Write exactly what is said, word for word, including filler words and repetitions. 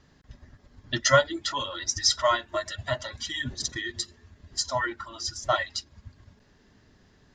The driving tour is described by the Petaquaescoot Historical Society.